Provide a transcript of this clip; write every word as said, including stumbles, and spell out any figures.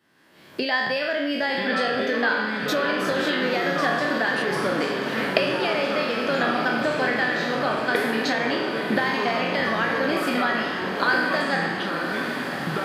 ఇలా దేవరి మీద ఇప్పుడు జరుగుతున్న ట్రోలింగ్ సోషల్ మీడియాలో చర్చకు దారితీస్తుంది. ఎన్టీఆర్ అయితే ఎంతో నమ్మకంతో కొరటాల శివకు అవకాశం ఇచ్చారని దాని డైరెక్టర్ వాడుకొని సినిమాని అద్భుతంగా